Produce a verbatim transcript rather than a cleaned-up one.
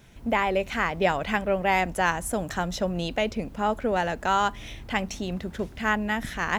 ได้เลยค่ะเดี๋ยวทางโรงแรมจะส่งคำชมนี้ไปถึงพ่อครัวแล้วก็ทางทีมทุกๆท่านนะคะ